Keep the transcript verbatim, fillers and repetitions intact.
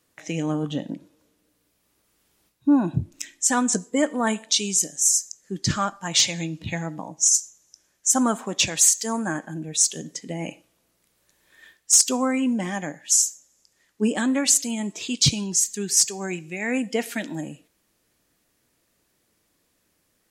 theologian. Hmm, sounds a bit like Jesus, who taught by sharing parables, some of which are still not understood today. Story matters. We understand teachings through story very differently